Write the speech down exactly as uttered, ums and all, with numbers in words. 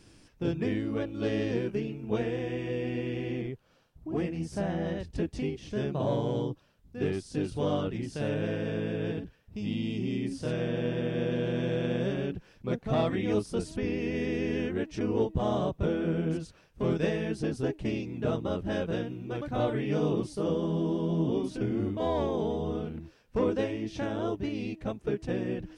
the new and living way. When he sat to teach them all, this is what he said. He said, Macarios the spiritual paupers, for theirs is the kingdom of heaven. Macarios those who mourn, for they shall be comforted.